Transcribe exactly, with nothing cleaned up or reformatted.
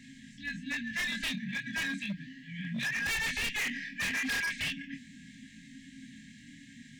Let